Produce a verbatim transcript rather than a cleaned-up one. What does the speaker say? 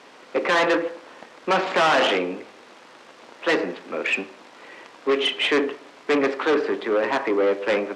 a kind of massaging, pleasant motion, which should bring us closer to a happy way of playing the